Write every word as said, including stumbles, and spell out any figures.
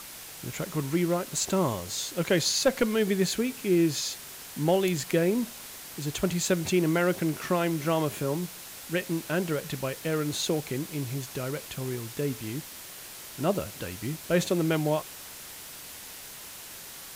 The track called Rewrite the Stars. Okay, second movie this week is Molly's Game. It's a twenty seventeen American crime drama film written and directed by Aaron Sorkin in his directorial debut. Another debut, based on the memoir